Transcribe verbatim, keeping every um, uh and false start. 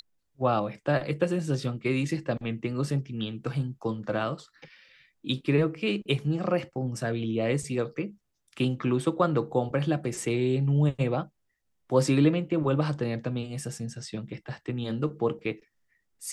Wow, esta, esta sensación que dices también tengo sentimientos encontrados y creo que es mi responsabilidad decirte que incluso cuando compres la P C nueva, posiblemente vuelvas a tener también esa sensación que estás teniendo porque